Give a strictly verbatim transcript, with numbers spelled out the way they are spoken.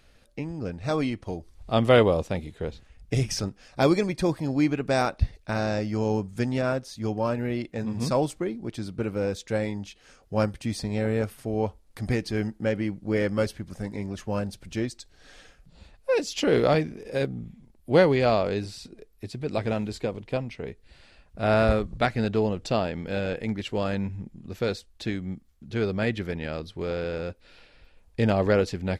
England. How are you, Paul? I'm very well, thank you, Chris. Excellent. Uh, we're going to be talking a wee bit about uh, your vineyards, your winery in mm-hmm. Salisbury, which is a bit of a strange wine-producing area for compared to maybe where most people think English wine's produced. It's true. I um, where we are is it's a bit like an undiscovered country. Uh, back in the dawn of time, uh, English wine, the first two two of the major vineyards were in our relative neck